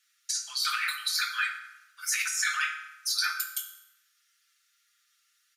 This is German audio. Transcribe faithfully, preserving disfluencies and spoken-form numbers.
aus drei Großgemeinden und sechs Gemeinden zusammen.